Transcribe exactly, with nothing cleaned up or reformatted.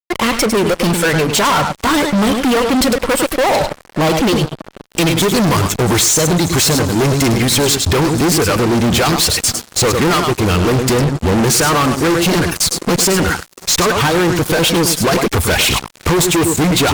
actively looking for a new job, but might be open to the perfect role, like me. In a given month, over seventy percent of LinkedIn users don't visit other leading job sites. So if you're not looking on LinkedIn, you'll miss out on great candidates like Sandra. Start hiring professionals like a professional. Post your free job